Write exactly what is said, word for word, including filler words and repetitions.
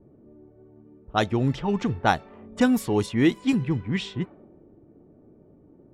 他勇挑重担，将所学应用于实。